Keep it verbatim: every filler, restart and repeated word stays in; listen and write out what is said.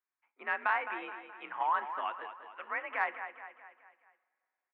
You know, maybe, in hindsight, the, the Renegades